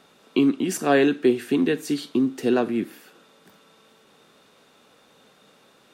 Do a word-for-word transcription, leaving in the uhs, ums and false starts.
in Israel befindet sich in Tel Aviv.